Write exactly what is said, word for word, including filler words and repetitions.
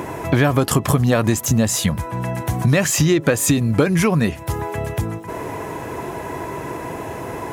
vers votre première destination. Merci et passez une bonne journée.